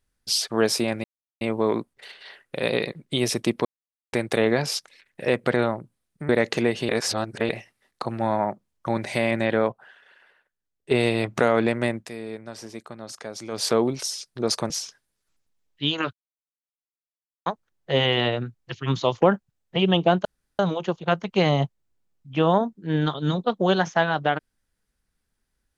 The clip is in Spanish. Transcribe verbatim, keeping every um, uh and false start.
Resident Evil eh, y ese tipo de entregas, eh, pero hubiera que elegir eso entre como un género, eh, probablemente, no sé si conozcas los Souls, los con... Sí, no, ¿no? Eh, de From Software. Sí, me encanta mucho. Fíjate que yo no, nunca jugué la saga Dark